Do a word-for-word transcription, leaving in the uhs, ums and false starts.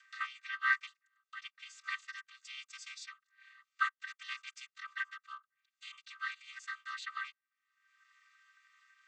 ഹൈദരാബാദിൽ ഒരു ക്രിസ്മസ് വിജയിച്ച ശേഷം പത്രത്തിൽ എന്റെ ചിത്രം വന്നപ്പോൾ എനിക്ക് വലിയ സന്തോഷമായി.